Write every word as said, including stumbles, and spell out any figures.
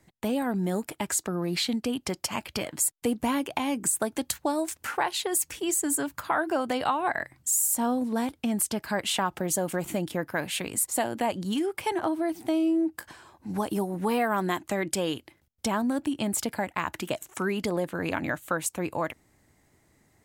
They are milk expiration date detectives. They bag eggs like the twelve precious pieces of cargo they are. So let Instacart shoppers overthink your groceries so that you can overthink what you'll wear on that third date. Download the Instacart app to get free delivery on your first three orders.